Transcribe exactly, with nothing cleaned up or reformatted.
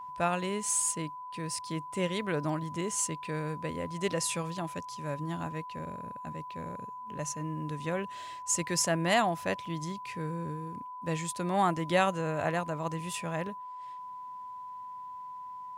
Parler, c'est que ce qui est terrible dans l'idée, c'est que bah, y a l'idée de la survie en fait qui va venir avec euh, avec euh, la scène de viol. C'est que sa mère en fait lui dit que bah, justement un des gardes a l'air d'avoir des vues sur elle.